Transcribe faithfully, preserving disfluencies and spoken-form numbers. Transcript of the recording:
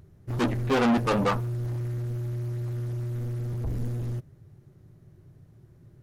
Producteur indépendant.